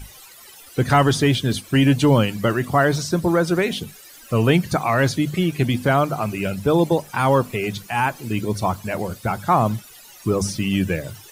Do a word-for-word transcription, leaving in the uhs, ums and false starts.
The conversation is free to join, but requires a simple reservation. The link to R S V P can be found on the Unbillable Hour page at legal talk network dot com. We'll see you there.